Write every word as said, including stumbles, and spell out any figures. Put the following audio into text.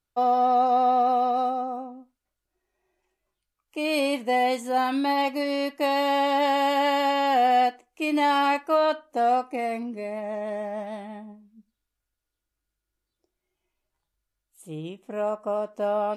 Kérdezzem meg őket, kinek adtak engem. Szép rakata